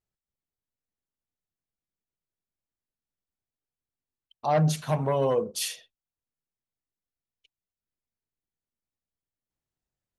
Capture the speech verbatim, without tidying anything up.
आज खम्बोज।